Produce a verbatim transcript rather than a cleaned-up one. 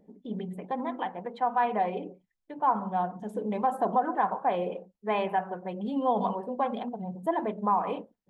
thì mình sẽ cân nhắc lại cái việc cho vay đấy. Chứ còn uh, thật sự nếu mà sống mà lúc nào cũng phải dè dặt rồi phải nghi ngờ mọi người xung quanh thì em cảm thấy rất là mệt mỏi ấy.